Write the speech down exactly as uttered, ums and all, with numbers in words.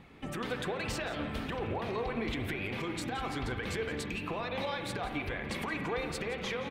Through the twenty-seventh, your one low admission fee includes thousands of exhibits, equine and livestock events, free grandstand shows,